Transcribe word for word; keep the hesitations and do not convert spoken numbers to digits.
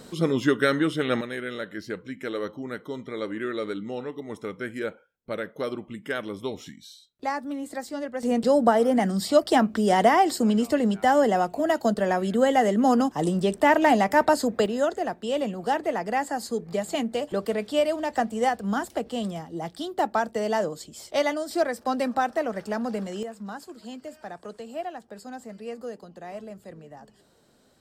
Anunció cambios en la manera en la que se aplica la vacuna contra la viruela del mono como estrategia para cuadruplicar las dosis. La administración del presidente Joe Biden anunció que ampliará el suministro limitado de la vacuna contra la viruela del mono al inyectarla en la capa superior de la piel en lugar de la grasa subyacente, lo que requiere una cantidad más pequeña, la quinta parte de la dosis. El anuncio responde en parte a los reclamos de medidas más urgentes para proteger a las personas en riesgo de contraer la enfermedad.